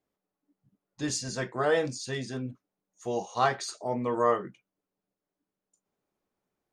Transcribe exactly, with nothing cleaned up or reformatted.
This is a grand season for hikes on the road.